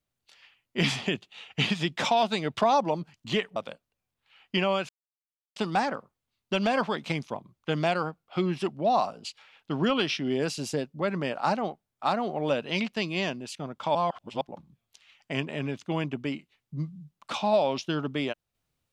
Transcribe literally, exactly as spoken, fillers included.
Is it, is it causing a problem? Get rid of it. You know, it doesn't matter. Doesn't matter where it came from. Doesn't matter whose it was. The real issue is, is that, wait a minute, I don't, I don't want to let anything in that's going to cause a problem. And, and it's going to be, cause there to be a